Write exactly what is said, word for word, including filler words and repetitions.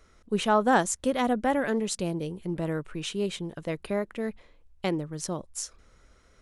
We shall thus get at a better understanding and better appreciation of their character and their results.